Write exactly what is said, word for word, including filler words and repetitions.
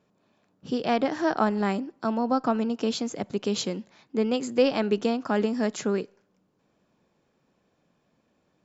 he added her on Line, a mobile communications application, the next day and began calling her through it